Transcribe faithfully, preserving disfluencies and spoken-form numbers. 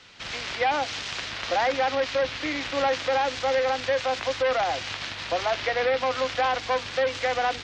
Justicia traiga a nuestro espíritu la esperanza de grandezas futuras por las que debemos luchar con fe inquebrantable.